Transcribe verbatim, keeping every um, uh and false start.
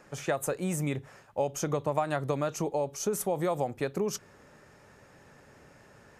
Siace Izmir o przygotowaniach do meczu o przysłowiową pietruszkę.